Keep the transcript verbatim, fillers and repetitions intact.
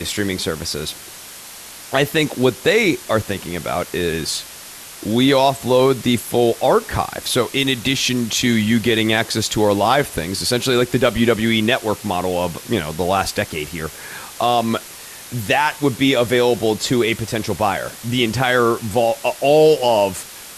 streaming services. I think what they are thinking about is we offload the full archive. So in addition to you getting access to our live things, essentially like the W W E Network model of, you know, the last decade here, um, that would be available to a potential buyer. The entire vault, all of